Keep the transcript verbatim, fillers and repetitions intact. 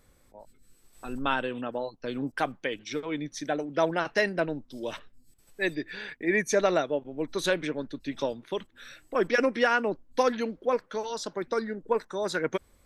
al mare una volta in un campeggio, inizi da, da una tenda non tua. Inizia da là, proprio molto semplice, con tutti i comfort, poi piano piano togli un qualcosa, poi togli un qualcosa che poi